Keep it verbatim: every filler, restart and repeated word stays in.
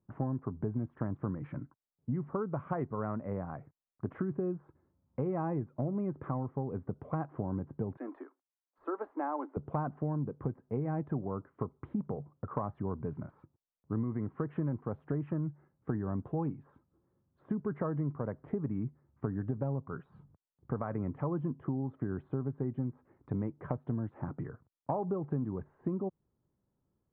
Platform for business transformation. You've heard the hype around A I. The truth is, A I is only as powerful as the platform it's built into. ServiceNow is the platform that puts A I to work for people across your business, removing friction and frustration for your employees, supercharging productivity for your developers, providing intelligent tools for your service agents to make customers happier, all built into a single